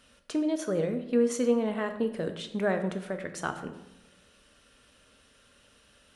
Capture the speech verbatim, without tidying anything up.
Two minutes later, he was sitting in a hackney coach and driving to Frederikshavn.